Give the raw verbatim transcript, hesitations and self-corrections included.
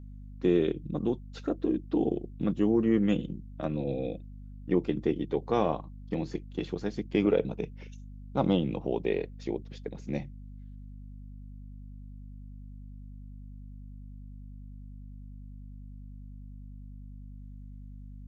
で、まあ、どっちかというと、まあ、上流メイン、あの、要件定義とか、基本設計、詳細設計ぐらいまでがメインの方で仕事してますね。